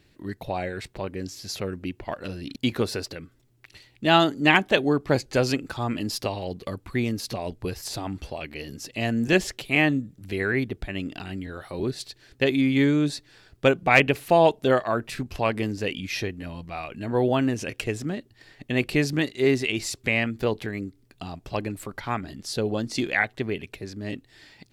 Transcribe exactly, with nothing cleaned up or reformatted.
requires plugins to sort of be part of the ecosystem. Now, not that WordPress doesn't come installed or pre-installed with some plugins, and this can vary depending on your host that you use, but by default, there are two plugins that you should know about. Number one is Akismet, and Akismet is a spam filtering uh, plugin for comments. So once you activate Akismet,